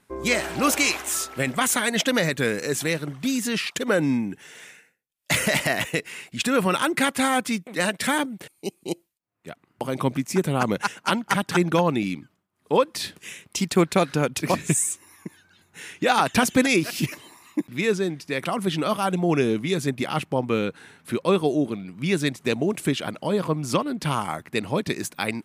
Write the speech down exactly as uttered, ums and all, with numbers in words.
Yeah, los geht's. Wenn Wasser eine Stimme hätte, es wären diese Stimmen. Die Stimme von Ann-Katha, die, ja, ja, auch ein komplizierter Name. Ann-Kathrin Gorni. Und? Tito Totos. Ja, das bin ich. Wir sind der Clownfisch in eurer Anemone. Wir sind die Arschbombe für eure Ohren. Wir sind der Mondfisch an eurem Sonnentag. Denn heute ist ein